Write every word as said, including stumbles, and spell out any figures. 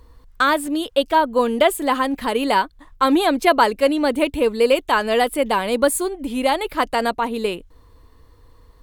आज मी एका गोंडस लहान खारीला आम्ही आमच्या बाल्कनीमध्ये ठेवलेले तांदळाचे दाणे बसून धीराने खाताना पाहिले.